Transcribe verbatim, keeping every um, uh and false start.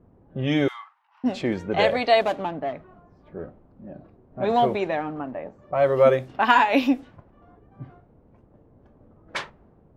You choose the day. Every day but Monday. True. Yeah. Right, we won't cool. be there on Mondays. Bye, everybody. Bye.